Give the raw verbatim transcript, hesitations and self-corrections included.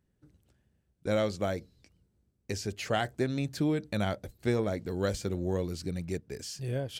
that I was like, it's attracting me to it, and I feel like the rest of the world is going to get this. Yeah, sure.